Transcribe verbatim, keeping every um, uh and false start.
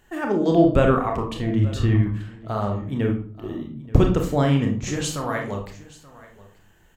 have a little better opportunity to, um, you know, put the flame in just the right location.